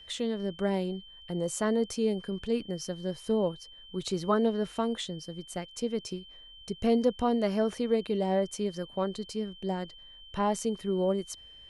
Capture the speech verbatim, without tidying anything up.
action of the brain and the sanity and completeness of the thought, which is one of the functions of its activity, depend upon the healthy regularity of the quantity of blood passing through all its